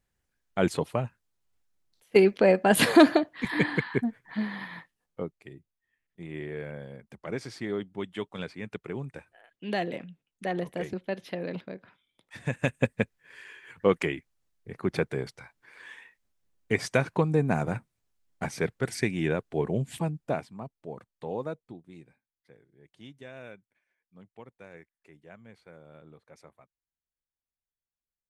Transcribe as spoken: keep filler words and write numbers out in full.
Al sofá. Sí, puede pasar. Ok. Eh, ¿te parece si hoy voy yo con la siguiente pregunta? Dale, dale, está Ok. súper chévere el juego. Ok, escúchate esta. Estás condenada a ser perseguida por un fantasma por toda tu vida. O sea, de aquí ya no importa que llames a los cazafantasmas